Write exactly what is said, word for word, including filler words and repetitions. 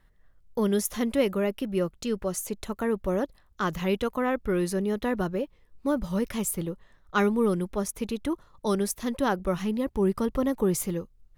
অনুষ্ঠানটো এগৰাকী ব্যক্তি উপস্থিত থকাৰ ওপৰত আধাৰিত কৰাৰ প্ৰয়োজনীয়তাৰ বাবে মই ভয় খাইছিলোঁ আৰু মোৰ অনুপস্থিতিতো অনুষ্ঠানটো আগবঢ়াই নিয়াৰ পৰিকল্পনা কৰিছিলোঁ।